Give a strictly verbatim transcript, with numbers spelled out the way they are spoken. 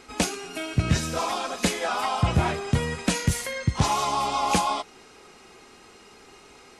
It's gonna be alright.